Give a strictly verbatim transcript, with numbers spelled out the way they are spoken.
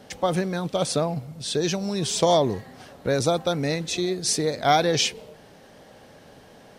Pavimentação, seja um solo, para exatamente ser áreas